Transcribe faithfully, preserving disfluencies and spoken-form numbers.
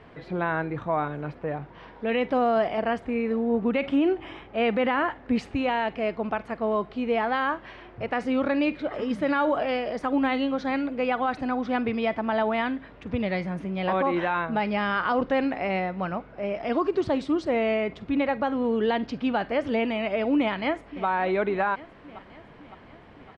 Zelan dijoa nastea. Loreto errazti dugu gurekin, e, bera piztiak e, konpartzako kidea da, eta ziurrenik izen hau e, ezaguna egingo zen gehiago aste nagusian bi mila hamalauean txupinera izan zinelako. Hori da. Baina aurten, e, bueno, e, egokitu zaizuz, e, txupinerak badu lan txiki bat, ez? Lehen egunean, ez? Bai, hori da.